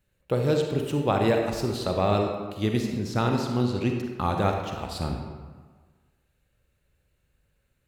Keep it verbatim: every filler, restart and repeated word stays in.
تۄہہِ حض پرژھوٗ واریاہ اصل سوال کہِ ییٚمِس انسانس منٛز رٕتۍ عادات چھِ آسان۔